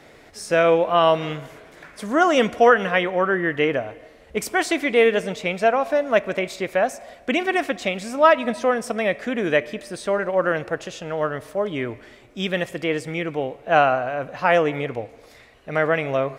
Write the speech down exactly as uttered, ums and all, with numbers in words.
So um, it's really important how you order your data, especially if your data doesn't change that often, like with H D F S. But even if it changes a lot, you can store it in something like Kudu that keeps the sorted order and partition order for you, even if the data is mutable, uh, highly mutable. Am I running low?